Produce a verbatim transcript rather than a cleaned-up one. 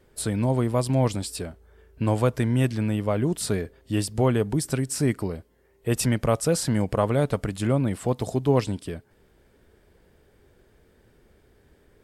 новые возможности. Но в этой медленной эволюции есть более быстрые циклы. Этими процессами управляют определенные фотохудожники.